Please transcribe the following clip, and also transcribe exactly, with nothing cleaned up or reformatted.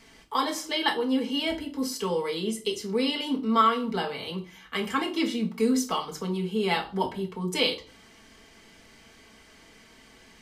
Honestly, like when you hear people's stories, it's really mind-blowing and kind of gives you goosebumps when you hear what people did.